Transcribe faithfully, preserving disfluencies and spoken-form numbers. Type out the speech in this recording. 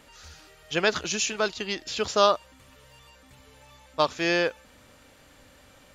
Je vais mettre juste une Valkyrie sur ça. Parfait.